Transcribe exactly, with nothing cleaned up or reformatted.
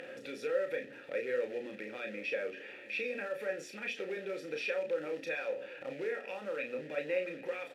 Deserving, I hear a woman behind me shout. She and her friends smashed the windows in the Shelburne Hotel, and we're honouring them by naming Graf